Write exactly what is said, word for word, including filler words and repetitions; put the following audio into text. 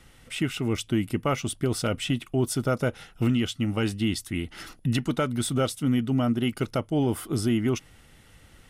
сообщившего, что экипаж успел сообщить о, цитата, «внешнем воздействии». Депутат Государственной Думы Андрей Картополов заявил, что